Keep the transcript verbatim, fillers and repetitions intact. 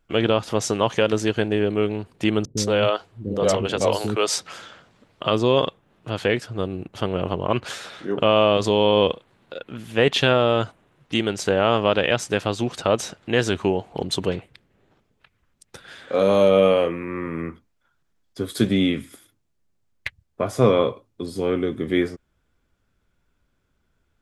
Mir gedacht, was sind noch geile Serien, die wir mögen? Demon Ja, Slayer, dazu habe ja, ich jetzt auch ein draußen. Quiz. Also, perfekt, dann fangen wir einfach mal an. Jo. Äh, so, welcher Demon Slayer war der erste, der versucht hat, Nezuko umzubringen? Ähm, dürfte die Wassersäule gewesen.